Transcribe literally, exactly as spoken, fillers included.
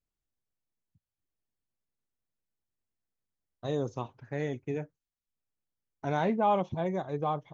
ايوه صح، تخيل كده. انا عايز اعرف حاجه عايز اعرف